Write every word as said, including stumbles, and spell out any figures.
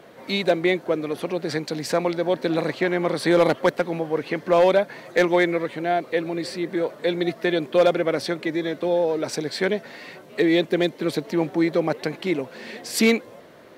Y también cuando nosotros descentralizamos el deporte en las regiones hemos recibido la respuesta, como por ejemplo ahora el gobierno regional, el municipio, el ministerio, en toda la preparación que tiene todas las selecciones, evidentemente nos sentimos un poquito más tranquilos, sin